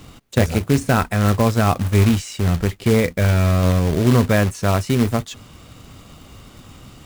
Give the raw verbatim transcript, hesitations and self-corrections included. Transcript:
Cioè esatto. Che questa è una cosa verissima, perché uh, uno pensa, sì mi faccio